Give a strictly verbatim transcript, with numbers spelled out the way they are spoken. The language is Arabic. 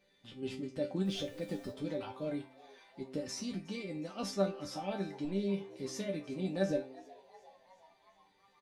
مش من تكوين شركات التطوير العقاري. التأثير جه ان اصلا اسعار الجنيه، سعر الجنيه نزل